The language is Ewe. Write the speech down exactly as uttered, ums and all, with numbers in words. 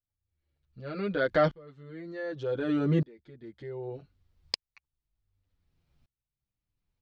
Nyɔnu ɖeka ƒe viwoe nye dzɔɖeyomi ɖekɛɖekɛwo.